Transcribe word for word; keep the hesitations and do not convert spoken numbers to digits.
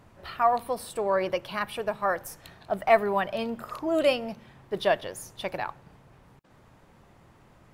Powerful story that captured the hearts of everyone, including the judges. Check it out.